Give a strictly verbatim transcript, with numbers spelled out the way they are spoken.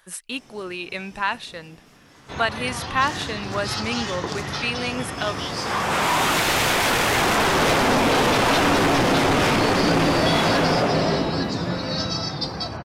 was equally impassioned, but his passion was mingled with feelings of